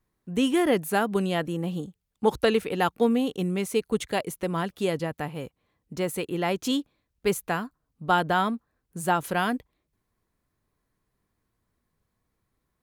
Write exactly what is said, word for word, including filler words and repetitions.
دیگر اجزاء بنیادی نہیں، مختلف علاقوں میں ان میں سے کچھ کا استعمال کیا جاتا ہے جیسے الائچی، پستہ، بادام، زعفران۔